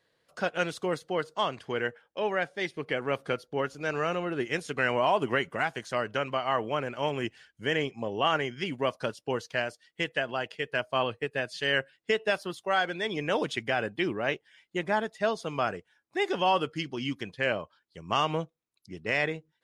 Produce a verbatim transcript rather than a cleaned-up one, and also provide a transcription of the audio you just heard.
Cut underscore sports on Twitter, over at Facebook at Rough Cut Sports, and then run over to the Instagram where all the great graphics are done by our one and only Vinny Milani, the Rough Cut Sportscast. Hit that like, hit that follow, hit that share, hit that subscribe, and then you know what you got to do, right? You got to tell somebody. Think of all the people you can tell. Your mama, your daddy,